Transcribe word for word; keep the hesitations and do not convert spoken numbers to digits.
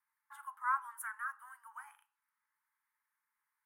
Medical problems are not going away.